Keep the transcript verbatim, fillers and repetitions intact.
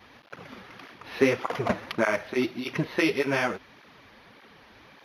See if I can, no, so you can see it in there